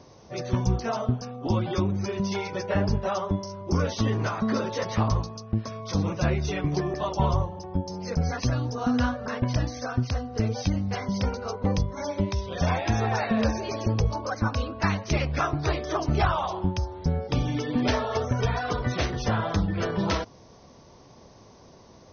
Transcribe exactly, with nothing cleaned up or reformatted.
没主张，我有自己的担当，无论是哪个战场，冲锋在前不彷徨。就像生活浪漫成双成对是单身狗不配。来说来流行也是不风过场，明白健康最重要。